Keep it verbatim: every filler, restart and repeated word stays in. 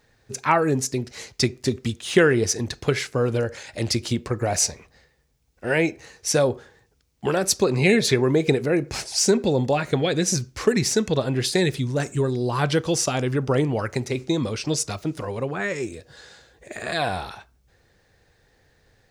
It's our instinct to, to be curious and to push further and to keep progressing. All right. So we're not splitting hairs here. We're making it very simple and black and white. This is pretty simple to understand if you let your logical side of your brain work and take the emotional stuff and throw it away. Yeah.